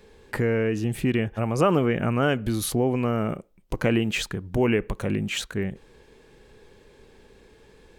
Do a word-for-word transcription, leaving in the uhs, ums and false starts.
к Земфире Рамазановой, она, безусловно, поколенческая, более поколенческая.